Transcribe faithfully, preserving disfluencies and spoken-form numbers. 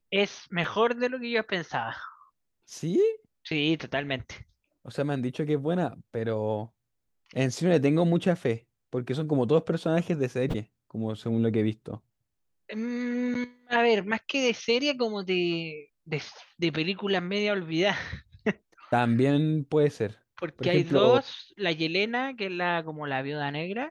Es mejor de lo que yo pensaba. ¿Sí? Sí, totalmente. O sea, me han dicho que es buena, pero en sí no le tengo mucha fe, porque son como todos personajes de serie, como según lo que he visto. Mm, a ver, más que de serie, como de, de, de películas media olvidadas. También puede ser. Por Porque hay ejemplo, dos, la Yelena, que es la como la viuda negra,